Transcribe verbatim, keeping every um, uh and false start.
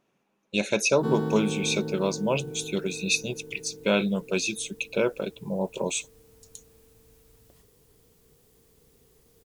Я хотел бы, пользуясь этой возможностью, разъяснить принципиальную позицию Китая по этому вопросу.